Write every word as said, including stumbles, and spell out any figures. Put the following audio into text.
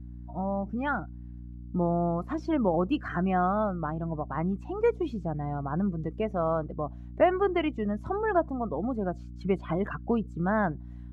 어 그냥 뭐 사실 뭐 어디 가면 막 이런 거 막 많이 챙겨 주시잖아요, 많은 분들께서. 근데 뭐 팬분들이 주는 선물 같은 건 너무 제가 지 집에 잘 갖고 있지만